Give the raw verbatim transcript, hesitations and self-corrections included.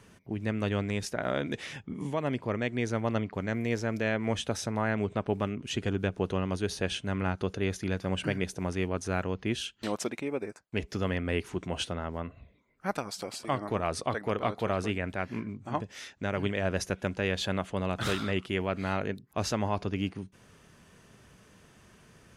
úgy nem nagyon néztem. Van, amikor megnézem, van, amikor nem nézem, de most azt hiszem a elmúlt napokban sikerült bepótolnom az összes nem látott részt, illetve most megnéztem az évadzárót is. Nyolcadik évadét? Mit tudom én, melyik fut mostanában. Hát azt, azt igen. Akkor az, akkor, akkor az, igen, tehát aha. Ne arra, hogy elvesztettem teljesen a fonalat, hogy melyik évadnál. Azt hiszem a hatodikig